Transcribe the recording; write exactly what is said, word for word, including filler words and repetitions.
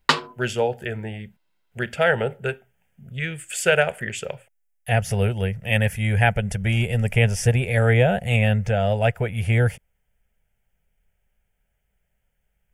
result in the retirement that you've set out for yourself. Absolutely. And if you happen to be in the Kansas City area and uh, like what you hear